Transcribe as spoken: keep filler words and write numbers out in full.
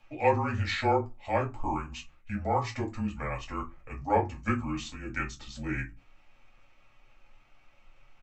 Uttering his sharp, high purrings, he marched up to his master and rubbed vigorously against his leg.